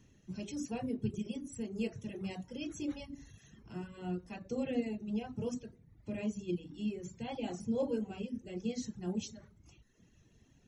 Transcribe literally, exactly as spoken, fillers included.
Хочу с вами поделиться некоторыми открытиями, которые меня просто поразили и стали основой моих дальнейших научных